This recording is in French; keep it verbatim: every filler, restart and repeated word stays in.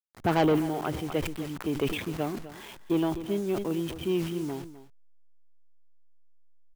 Parallèlement à ses activités d'écrivain, il enseigne au lycée Vimont.